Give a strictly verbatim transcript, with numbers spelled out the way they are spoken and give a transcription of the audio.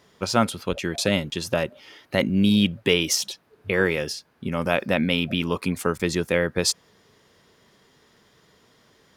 of sense with what you're saying, just that that need-based areas, you know, that, that may be looking for a physiotherapist